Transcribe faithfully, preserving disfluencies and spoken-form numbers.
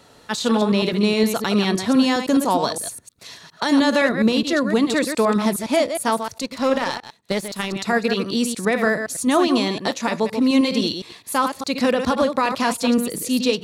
National Native News, I'm Antonia Gonzalez. Another major winter storm has hit South Dakota, this time targeting East River, snowing in a tribal community. South Dakota Public Broadcasting's C J